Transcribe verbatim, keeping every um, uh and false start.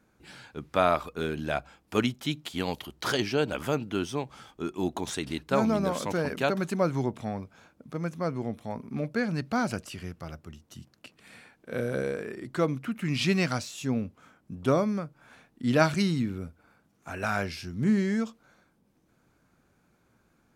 par euh, la politique qui entre très jeune, à vingt-deux ans, euh, au Conseil d'État non, en non, mille neuf cent trente-quatre. Non, permettez-moi de vous reprendre. Permettez-moi de vous reprendre. Mon père n'est pas attiré par la politique. Euh, comme toute une génération d'hommes, il arrive à l'âge mûr